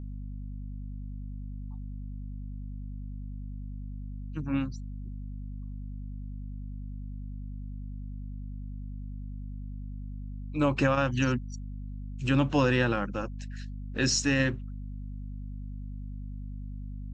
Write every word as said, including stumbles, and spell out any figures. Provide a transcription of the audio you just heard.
Ujú. No, que va, yo, yo no podría, la verdad. Este,